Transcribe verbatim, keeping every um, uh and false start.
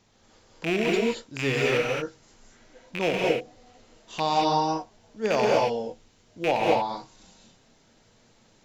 put their no 哈料哇